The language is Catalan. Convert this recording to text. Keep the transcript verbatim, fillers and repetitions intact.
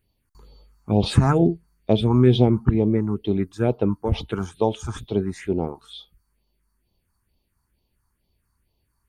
El sal és el més àmpliament utilitzat en postres dolces tradicionals.